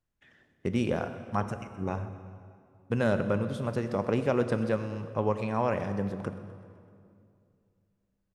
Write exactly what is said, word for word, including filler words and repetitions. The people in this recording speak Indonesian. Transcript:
Jadi ya macet itulah. Bener, Bandung tuh semacet itu. Apalagi kalau jam-jam uh, working hour ya, jam-jam kerja.